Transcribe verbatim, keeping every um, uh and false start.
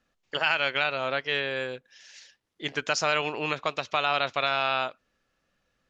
Claro, claro, habrá que intentar saber un- unas cuantas palabras para,